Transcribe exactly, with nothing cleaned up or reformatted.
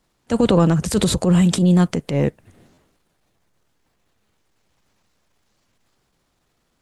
たことがなくて、ちょっとそこら辺気になってて。